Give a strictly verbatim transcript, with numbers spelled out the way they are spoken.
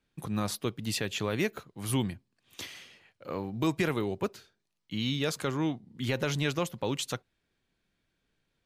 на сто пятьдесят человек в Zoom. Был первый опыт, и я скажу, я даже не ожидал, что получится